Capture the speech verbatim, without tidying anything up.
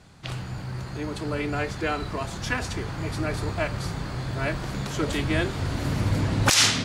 And you want to lay nice down across the chest here. Makes a nice little X, right? So begin.